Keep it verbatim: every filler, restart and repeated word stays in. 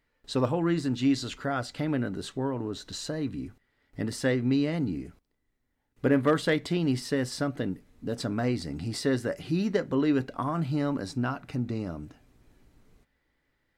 So the whole reason Jesus Christ came into this world was to save you and to save me and you. But in verse eighteen, he says something that's amazing. He says that he that believeth on him is not condemned.